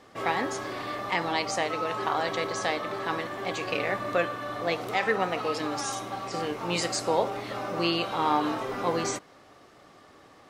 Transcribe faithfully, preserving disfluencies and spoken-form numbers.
friends. And when I decided to go to college, I decided to become an educator. But like everyone that goes into music school, we um, always